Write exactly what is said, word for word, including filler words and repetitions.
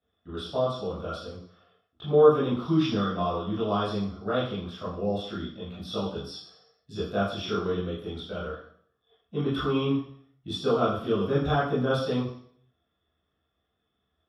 responsible investing to more of an inclusionary model utilizing rankings from Wall Street and consultants, as if that's a sure way to make things better. In between, you still have the field of impact investing,